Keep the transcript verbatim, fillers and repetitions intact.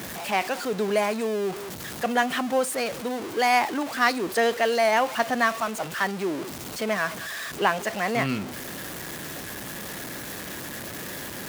แขกก็คือดูแลอยู่กำลังทำโปรเซสดูแลลูกค้าอยู่เจอกันแล้วพัฒนาความสัมพันธ์อยู่ใช่ไหมคะหลังจากนั้นเนี่ย